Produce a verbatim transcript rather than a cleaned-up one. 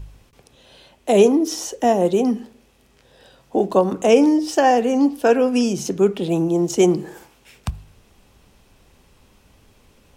Eins ærin. Hun kom eins ærin for å vise bort ringen sin.